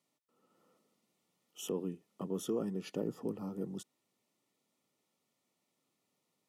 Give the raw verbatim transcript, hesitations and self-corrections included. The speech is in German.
Sorry, aber so eine Steilvorlage muss